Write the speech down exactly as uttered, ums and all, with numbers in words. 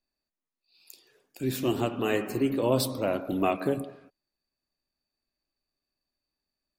Fryslân hat mei it ryk ôfspraken makke